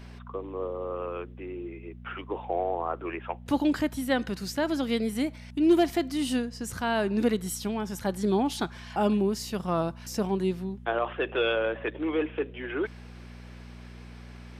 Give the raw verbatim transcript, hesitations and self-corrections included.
comme euh, des plus grands adolescents. Pour concrétiser un peu tout ça, vous organisez une nouvelle fête du jeu. Ce sera une nouvelle édition, hein, ce sera dimanche. Un mot sur euh, ce rendez-vous. Alors cette, euh, cette nouvelle fête du jeu,